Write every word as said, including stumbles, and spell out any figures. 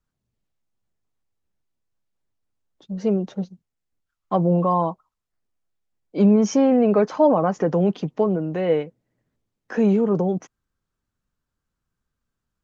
조심, 조심. 아, 뭔가 임신인 걸 처음 알았을 때 너무 기뻤는데 그 이후로 너무